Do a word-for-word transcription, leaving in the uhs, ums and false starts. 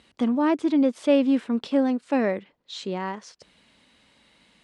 "Then why didn't it save you from killing Ferd?" she asked.